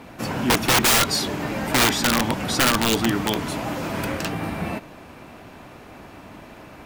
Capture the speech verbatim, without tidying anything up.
your three dots for your center, center holes of your bolts.